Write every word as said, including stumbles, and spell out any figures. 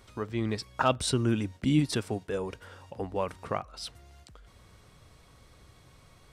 reviewing this absolutely beautiful build on World of Kratos.